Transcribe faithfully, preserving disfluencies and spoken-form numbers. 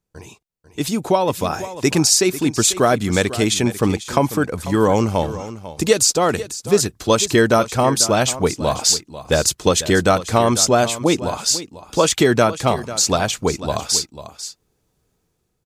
If you qualify, they can safely prescribe you medication from the comfort of your own home. To get started, visit plushcare.com slash weight loss. That's plushcare.com slash weight loss. plushcare.com slash weight loss.